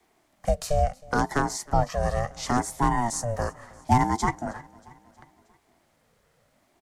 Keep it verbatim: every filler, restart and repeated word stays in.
Peki Balkan sporcuları şanslılar arasında yer alacak mı?